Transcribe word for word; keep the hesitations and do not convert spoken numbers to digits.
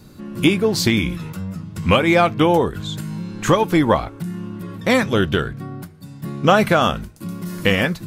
Eagle Seed, Muddy Outdoors, Trophy Rock, Antler Dirt, Nikon, and